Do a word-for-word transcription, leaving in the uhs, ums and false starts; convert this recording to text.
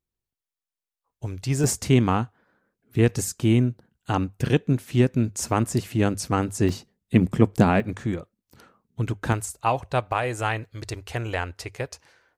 Um dieses Thema wird es gehen am dritter vierter zweitausendvierundzwanzig im Club der Alten Kühe. Und du kannst auch dabei sein mit dem Kennenlern-Ticket.